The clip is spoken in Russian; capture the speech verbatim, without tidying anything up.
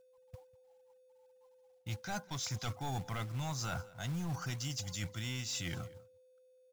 И как после такого прогноза они уходить в депрессию?